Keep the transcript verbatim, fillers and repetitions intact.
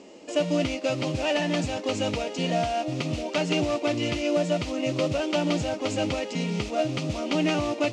Sapulika kukala na zako sakwatila mukazi wokwatiliwa sapuliko banga muzako sakwatiliwa mwamuna wokwatiliwa